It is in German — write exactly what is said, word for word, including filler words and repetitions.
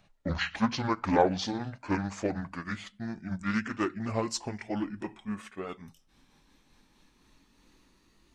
Umstrittene Klauseln können von Gerichten im Wege der Inhaltskontrolle überprüft werden.